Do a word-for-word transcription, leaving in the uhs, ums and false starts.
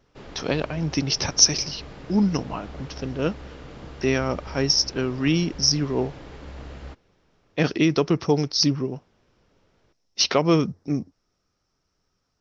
Aktuell einen, den ich tatsächlich unnormal gut finde. Der heißt äh, ReZero. R E Doppelpunkt Zero. Ich glaube,